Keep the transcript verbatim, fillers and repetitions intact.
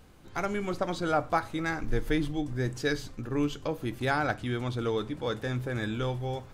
Ahora mismo estamos en la página de Facebook de Chess Rush Oficial. Aquí vemos el logotipo de Tencent, el logo,